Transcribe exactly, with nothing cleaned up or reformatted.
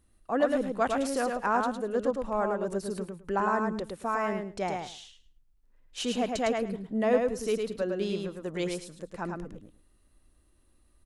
Olive had got herself out of the little parlour with a sort of blind, defiant dash. She had taken no perceptible leave of the rest of the company.